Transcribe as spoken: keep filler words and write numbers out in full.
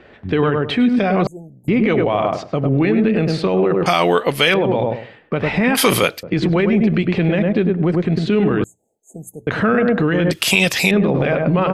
There were two thousand gigawatts of wind and solar power available, but half of it is waiting to be connected with consumers since the current grid can't handle that much.